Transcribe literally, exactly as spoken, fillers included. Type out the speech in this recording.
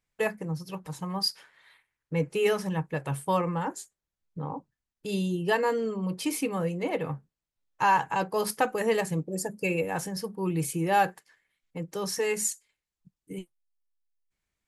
que nosotros pasamos metidos en las plataformas, ¿no? Y ganan muchísimo dinero a, a costa, pues, de las empresas que hacen su publicidad. Entonces,